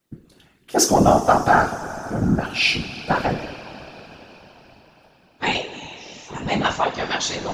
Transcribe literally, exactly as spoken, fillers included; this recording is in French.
Qu'est-ce qu'on entend par un marché parallèle? Oui, la même affaire qu'un marché long.